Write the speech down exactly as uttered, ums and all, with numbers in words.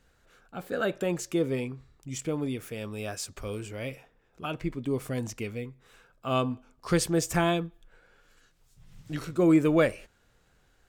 I feel like Thanksgiving, you spend with your family, I suppose, right? A lot of people do a Friendsgiving. Um, Christmas time, you could go either way.